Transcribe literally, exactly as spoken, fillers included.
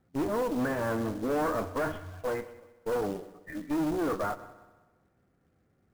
The old man wore a breastplate of gold, and he knew about